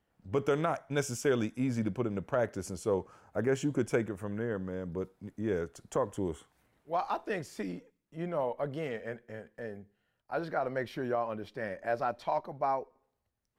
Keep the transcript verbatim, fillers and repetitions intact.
but they're not necessarily easy to put into practice. And so I guess you could take it from there, man. But yeah, t- talk to us. Well, I think, see, you know, again, and, and, and I just got to make sure y'all understand, as I talk about